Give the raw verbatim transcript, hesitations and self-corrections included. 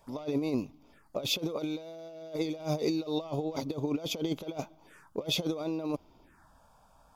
الظالمين، وأشهد أن لا إله إلا الله وحده لا شريك له، وأشهد أن